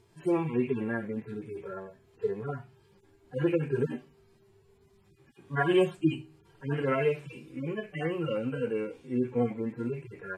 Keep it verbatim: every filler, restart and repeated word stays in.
Maximum height என்ன அப்படின்னு சொல்லி கேட்குறாங்க. சரிங்களா? அதுக்கடுத்தது வேல்யூ ஆஃப் டி, அந்த வேல்யூ ஆஃப் டி என்ன டைம்ல வந்து அது இருக்கும் அப்படின்னு சொல்லி கேட்குறாங்க.